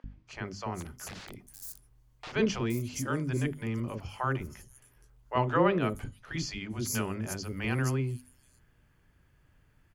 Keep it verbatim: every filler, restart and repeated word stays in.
Canson Company. Eventually, he earned the nickname of Harding. While growing up, Creasy was known as a mannerly